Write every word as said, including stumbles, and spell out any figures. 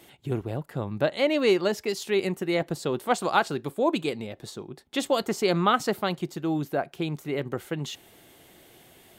You're welcome. But anyway, let's get straight into the episode. First of all, actually, before we get in the episode, just wanted to say a massive thank you to those that came to the Edinburgh Fringe